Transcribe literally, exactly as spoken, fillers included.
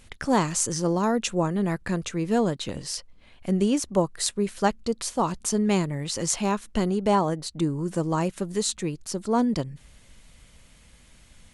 Class is a large one in our country villages, and these books reflect its thoughts and manners as halfpenny ballads do the life of the streets of London.